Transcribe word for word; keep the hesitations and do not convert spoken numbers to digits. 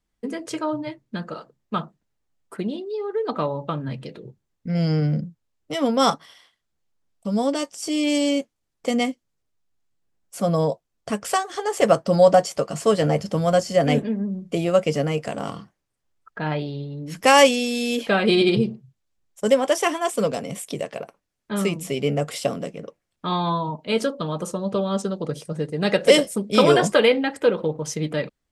全然違うね。なんか、まあ、国によるのかはわかんないけど。うん。でもまあ、友達ってね、その、たくさん話せば友達とか、そうじゃないと友達じゃないっうんうんうん。ていうわけじゃないから、深い。深い。深い。そう、でも私は話すのがね、好きだから、ついつうん。い連絡しちゃうんだけど。ああ、えーちょっとまたその友達のこと聞かせて。なんか、てか、え、その友達いいよ。と連絡取る方法知りたいわ。